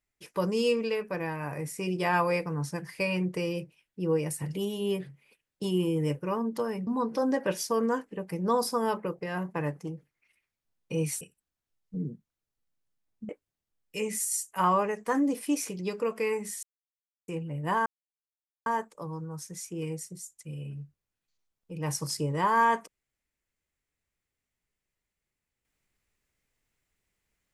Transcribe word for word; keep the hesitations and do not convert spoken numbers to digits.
disponible para decir ya voy a conocer gente y voy a salir. Y de pronto hay un montón de personas, pero que no son apropiadas para ti. Es, es ahora tan difícil. Yo creo que es, si es la edad o no sé si es este, la sociedad.